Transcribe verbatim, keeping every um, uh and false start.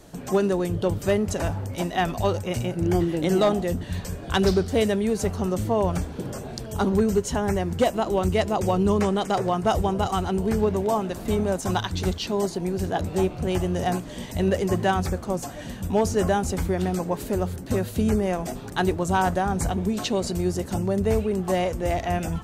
When they were in Dubventa in, um, in, in London, in yeah. London, and they'll be playing the music on the phone, and we'll be telling them, get that one, get that one, no, no, not that one, that one, that one, and we were the one, the females, and that actually chose the music that they played in the um, in the in the dance, because most of the dance, if you remember, were full of pure female, and it was our dance, and we chose the music. And when they win their their um